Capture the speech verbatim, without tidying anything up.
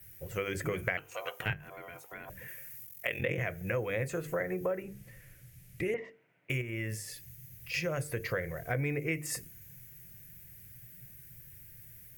So this goes back, and they have no answers for anybody. This is just a train wreck. I mean, it's